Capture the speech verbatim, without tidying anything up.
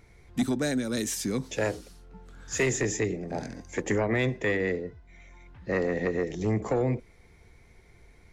Dico bene, Alessio? Certo, sì sì sì, eh. effettivamente eh, l'incontro